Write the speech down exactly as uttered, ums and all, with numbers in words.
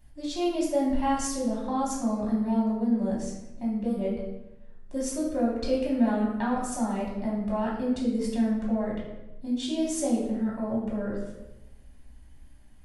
The chain is then passed through the hawse-hole and round the windlass, and bitted, the slip-rope taken round outside and brought into the stern port, and she is safe in her old berth.